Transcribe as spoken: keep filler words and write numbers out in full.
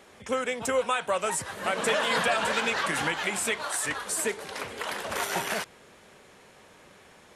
Including two of my brothers. I'm taking you down to the nick because you make me sick, sick, sick.